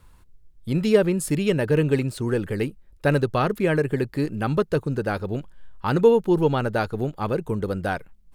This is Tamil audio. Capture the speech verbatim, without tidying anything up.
இந்தியாவின் சிறிய நகரங்களின் சூழல்களை தனது பார்வையாளர்களுக்கு நம்பத்தகுந்ததாகவும், அனுபவபூர்வமானதாகவும் அவர் கொண்டு வந்தார்.